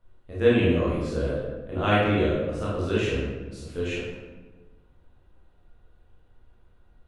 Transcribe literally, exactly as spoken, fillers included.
And then you know, he said, an idea, a supposition, is sufficient.